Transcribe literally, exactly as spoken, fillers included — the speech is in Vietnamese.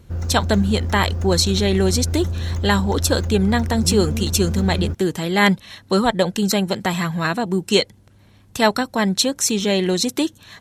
Trọng tâm hiện tại của xê gi Logistics là hỗ trợ tiềm năng tăng trưởng thị trường thương mại điện tử Thái Lan với hoạt động kinh doanh vận tải hàng hóa và bưu kiện. Theo các quan chức xê gi Logistics,